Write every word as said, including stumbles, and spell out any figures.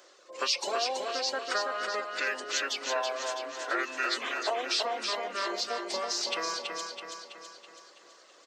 As cold as the guy that thinks it's proud, and is also known as a buster.